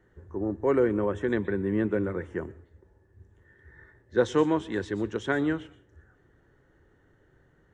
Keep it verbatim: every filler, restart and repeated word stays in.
como un polo de innovación y emprendimiento en la región. Ya somos, y hace muchos años,